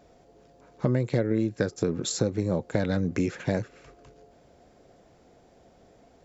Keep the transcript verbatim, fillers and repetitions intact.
How many calories does a serving of Kai Lan Beef have?